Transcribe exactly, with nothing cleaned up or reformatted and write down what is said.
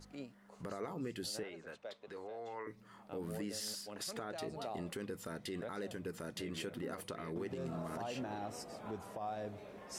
But allow me to say that the whole of this started in twenty thirteen, early twenty thirteen, shortly after our wedding in March. Five masks with five